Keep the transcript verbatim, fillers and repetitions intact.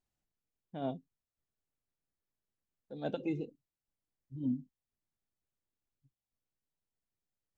हाँ। तो मैं तो तीसरे। हम्म।